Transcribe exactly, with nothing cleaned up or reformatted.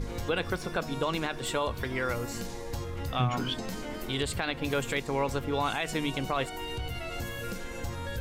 win a Crystal Cup, you don't even have to show up for Euros. Um, you just kind of can go straight to Worlds if you want. I assume you can probably